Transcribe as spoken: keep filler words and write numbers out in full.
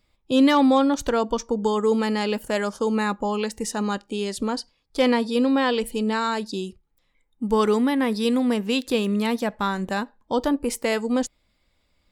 Είναι ο μόνος τρόπος που μπορούμε να ελευθερωθούμε από όλες τις αμαρτίες μας και να γίνουμε αληθινά Άγιοι. Μπορούμε να γίνουμε δίκαιοι μια για πάντα όταν πιστεύουμε